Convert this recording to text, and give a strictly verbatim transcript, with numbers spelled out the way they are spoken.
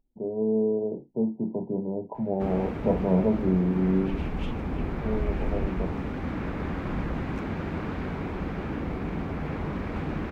de, pues, tipo, tiene como torneos así, eh,